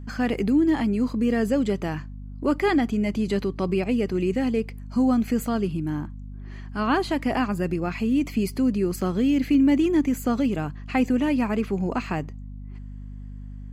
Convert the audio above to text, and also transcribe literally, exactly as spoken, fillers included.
آخر دون أن يخبر زوجته، وكانت النتيجة الطبيعية لذلك هو انفصالهما. عاش كأعزب وحيد في استوديو صغير في المدينة الصغيرة حيث لا يعرفه أحد.